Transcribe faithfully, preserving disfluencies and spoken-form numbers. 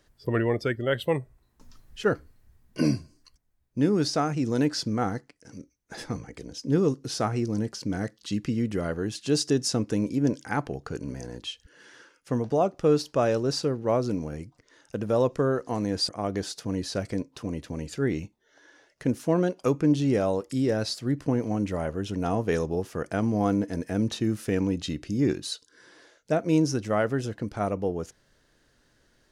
Somebody want to take the next one? Sure. New Asahi Linux Mac, oh my goodness, new Asahi Linux Mac G P U drivers just did something even Apple couldn't manage. From a blog post by Alyssa Rosenweg, a developer on the August twenty-second, twenty twenty-three, conformant OpenGL E S three point one drivers are now available for M one and M two family G P Us. That means the drivers are compatible with